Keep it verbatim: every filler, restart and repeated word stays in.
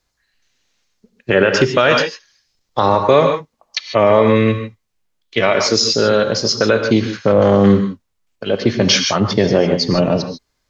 relativ weit, aber ähm, ja, es ist, äh, es ist relativ, ähm, relativ entspannt hier, sage ich jetzt mal. Also